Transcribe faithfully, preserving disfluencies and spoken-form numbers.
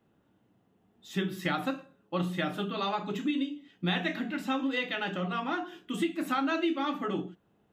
सिर्फ सियासत और सियासत तो इलावा कुछ भी नहीं। मैं तो खट्टर साहब नूं यह कहना चाहुंदा वां, तुसीं किसानां दी बांह फड़ो।